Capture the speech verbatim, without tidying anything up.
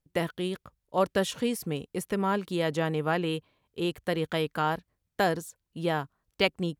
تحقیق اور تشخیص میں استعمال کیا جانے والے ایک طریقہ کار، طرز یا ٹیکنیک